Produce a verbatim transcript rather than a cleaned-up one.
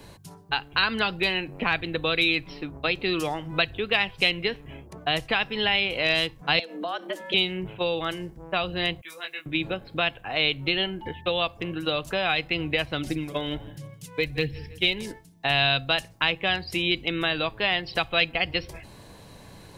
uh, I'm not gonna type in the body, it's way too long, but you guys can just uh, type in like uh, I bought the skin for one thousand two hundred V-Bucks, but I didn't show up in the locker. I think there's something wrong with the skin, uh, but I can't see it in my locker and stuff like that. Just